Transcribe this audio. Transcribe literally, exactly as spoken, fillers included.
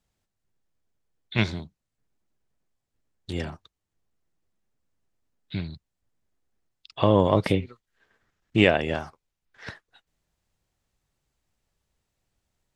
Hmm. Yeah. Mm. Oh, okay. Yeah, yeah.